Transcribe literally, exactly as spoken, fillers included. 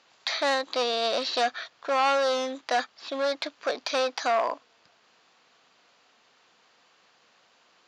Teddy is drawing the sweet potato.